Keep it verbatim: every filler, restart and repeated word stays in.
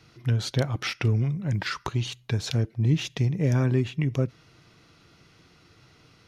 Das der Abstimmung entspricht deshalb nicht den ehrlichen Über